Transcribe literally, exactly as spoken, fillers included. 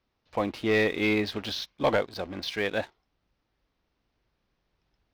point here is we'll just log out as administrator.